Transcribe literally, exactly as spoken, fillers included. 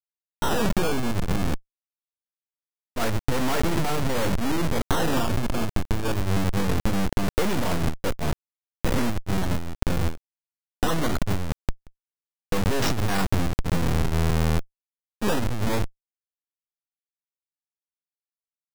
Like, they might be have a view, but I'm not going to do that with anybody. I'm not going to do this is happening.